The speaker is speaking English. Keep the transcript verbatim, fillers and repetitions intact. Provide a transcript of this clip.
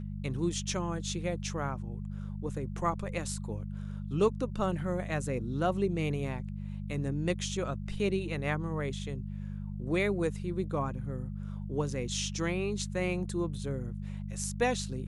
in whose charge she had traveled with a proper escort, looked upon her as a lovely maniac, and the mixture of pity and admiration wherewith he regarded her was a strange thing to observe, especially